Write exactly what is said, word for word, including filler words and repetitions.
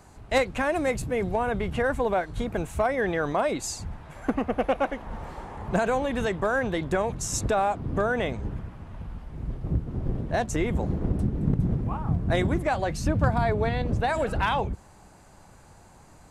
It kind of makes me want to be careful about keeping fire near mice. Not only do they burn, they don't stop burning. That's evil. Wow. I mean, we've got like super high winds. That was out.